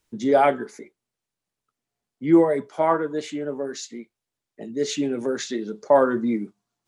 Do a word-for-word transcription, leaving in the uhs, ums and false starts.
geography. You are a part of this university, and this university is a part of you.